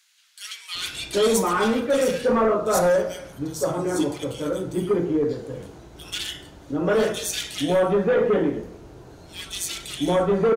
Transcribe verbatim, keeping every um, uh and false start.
कई मानी के लिए इस्तेमाल होता है जिसको हमने मुख्तसरन जिक्र किए देते हैं। नंबर एक, मौजिज़े के लिए, मौजिज़े